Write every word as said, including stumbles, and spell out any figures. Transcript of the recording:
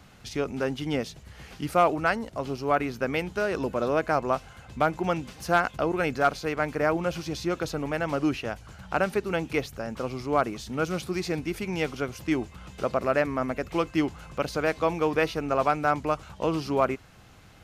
d'enginyers. I fa un any, els usuaris de Menta i l'operador de cable van començar a organitzar-se i van crear una associació que s'anomena Maduixa. Ara han fet una enquesta entre els usuaris. No és un estudi científic ni exhaustiu, però parlarem amb aquest col·lectiu per saber com gaudeixen de la banda ampla els usuaris.